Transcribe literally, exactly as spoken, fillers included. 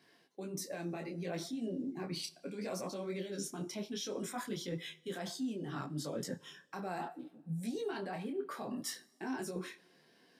Und ähm, bei den Hierarchien habe ich durchaus auch darüber geredet, dass man technische und fachliche Hierarchien haben sollte. Aber wie man da hinkommt, ja, also